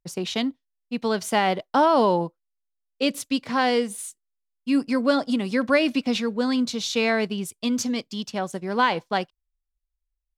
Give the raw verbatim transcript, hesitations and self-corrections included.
conversation, people have said, oh, it's because you, you're will, you know, you're brave because you're willing to share these intimate details of your life. Like,